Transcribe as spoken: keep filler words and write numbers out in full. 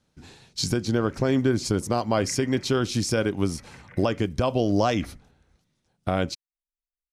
She said she never claimed it. She said it's not my signature. She said it was like a double life. Uh,